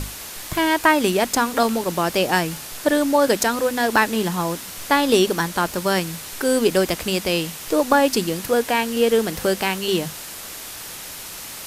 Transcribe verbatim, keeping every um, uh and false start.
Tha tai lý trong đâu một cái bó tê ấy rư môi cái trong luôn nơi bạp ni là hột tai lý của bạn tọp tờ vệnh cứ bị đôi tạc nia tê tua bay chỉ những thua ca nghe rư mình thua ca nghe